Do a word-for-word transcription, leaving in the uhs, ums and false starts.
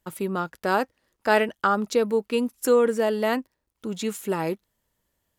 माफी मागतात कारण आमचें बुकींग चड जाल्ल्यान तुजी फ्लायट